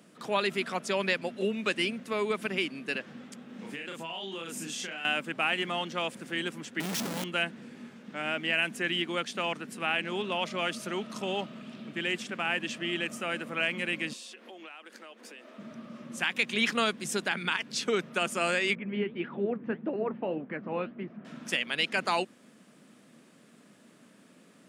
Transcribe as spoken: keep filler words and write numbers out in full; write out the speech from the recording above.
Qualifikation hat man unbedingt verhindern. Auf jeden Fall. Es ist äh, für beide Mannschaften viel vom Spiel gestanden. Äh, wir haben die Serie gut gestartet, zwei null. Aschua ist zurückgekommen. Und die letzten beiden Spiele jetzt hier in der Verlängerung ist unglaublich knapp gewesen. Sagen gleich noch etwas zu diesem Match heute. Also irgendwie die kurzen Torfolgen, so etwas sehen wir nicht gerade all